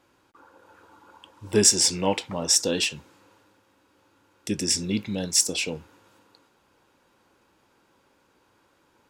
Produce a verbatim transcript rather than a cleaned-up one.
This is not my station. Dit is niet mijn station.